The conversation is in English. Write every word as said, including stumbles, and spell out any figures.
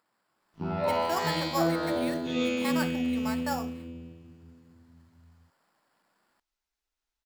If so much of what we produce cannot consume ourselves.